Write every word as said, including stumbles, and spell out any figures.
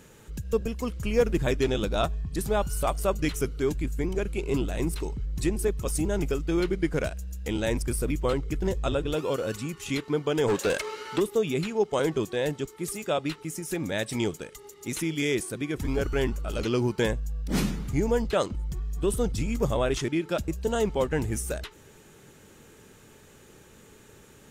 तो बिल्कुल क्लियर दिखाई देने लगा, जिसमें आप साफ साफ देख सकते हो कि फिंगर की इन लाइंस को जिनसे पसीना निकलते हुए भी दिख रहा है। इन लाइंस के सभी पॉइंट कितने अलग अलग और अजीब शेप में बने होते हैं। दोस्तों यही वो पॉइंट होते हैं जो किसी का भी किसी से मैच नहीं होते, इसीलिए सभी के फिंगरप्रिंट अलग अलग होते हैं। ह्यूमन टंग। दोस्तों जीभ हमारे शरीर का इतना इंपॉर्टेंट हिस्सा है